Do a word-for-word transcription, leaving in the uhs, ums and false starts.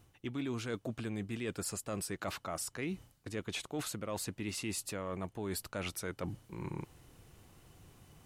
И были уже куплены билеты со станции Кавказской, где Кочетков собирался пересесть на поезд, кажется, это